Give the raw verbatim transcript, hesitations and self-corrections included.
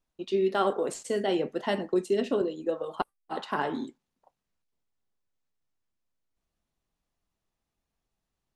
以至于到我现在也不太能够接受的一个文化差异。